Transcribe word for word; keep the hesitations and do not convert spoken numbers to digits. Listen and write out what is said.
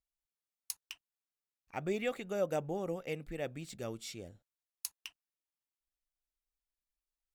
Abiriyo kigoyo gaboro en piero abich gauchiel.